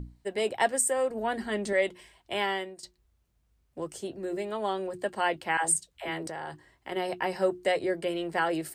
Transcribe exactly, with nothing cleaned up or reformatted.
the big episode one hundred, and we'll keep moving along with the podcast. And uh, and I, I hope that you're gaining value